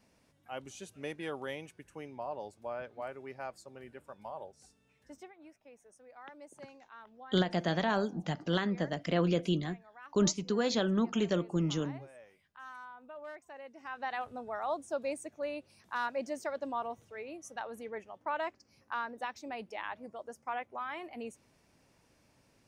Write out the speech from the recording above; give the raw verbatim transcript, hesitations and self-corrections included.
I was just maybe a range between models. Why, why do we have so many different models? La catedral, de planta de creu llatina, constitueix el nucli del conjunt. But we're excited to have that out in the world. So basically, um, it did start with the Model three, so that was the original product. Um, it's actually my dad who built this product line, and he's